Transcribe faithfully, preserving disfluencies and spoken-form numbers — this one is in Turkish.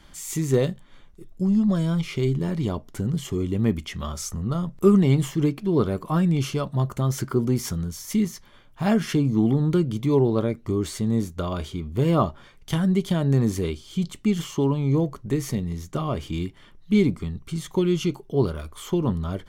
size uyumayan şeyler yaptığını söyleme biçimi aslında. Örneğin sürekli olarak aynı işi yapmaktan sıkıldıysanız, siz her şey yolunda gidiyor olarak görseniz dahi veya kendi kendinize hiçbir sorun yok deseniz dahi bir gün psikolojik olarak sorunlar